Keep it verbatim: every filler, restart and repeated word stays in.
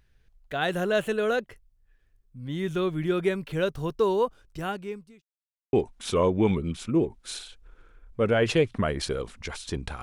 काय झालं असेल ओळख? मी जो व्हिडिओ गेम खेळत होतो त्या गेमची Looks are woman's looks, but I checked myself just in time.